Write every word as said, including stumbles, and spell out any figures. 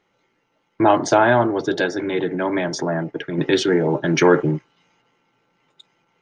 Mount Zion was a designated no-man's land between Israel and Jordan.